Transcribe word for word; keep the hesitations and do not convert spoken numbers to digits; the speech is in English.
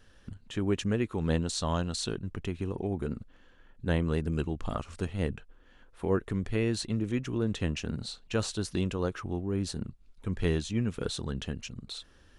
to which medical men assign a certain particular organ, namely the middle part of the head, for it compares individual intentions just as the intellectual reason compares universal intentions.